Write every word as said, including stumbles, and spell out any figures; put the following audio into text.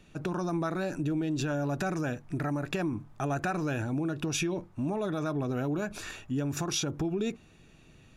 A Torredembarra, diumenge a la tarda, remarquem a la tarda amb una actuació molt agradable de veure i amb força públic.